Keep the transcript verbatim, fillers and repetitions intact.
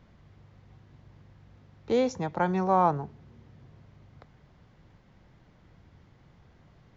песня про милану